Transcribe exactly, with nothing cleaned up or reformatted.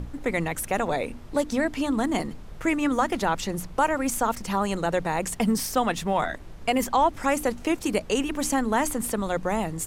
For your next getaway, like European linen, premium luggage options, buttery soft Italian leather bags, and so much more. And is all priced at fifty to eighty percent less than similar brands.